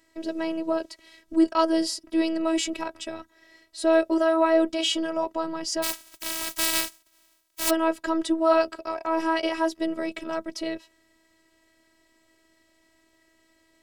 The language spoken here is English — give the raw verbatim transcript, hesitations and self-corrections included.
I've mainly worked with others doing the motion capture. So although I audition a lot by myself, when I've come to work, I, I ha- it has been very collaborative.